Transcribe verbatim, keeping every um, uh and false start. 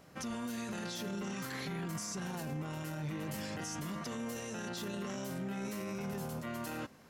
The way that you look inside my head, it's not the way that you love me.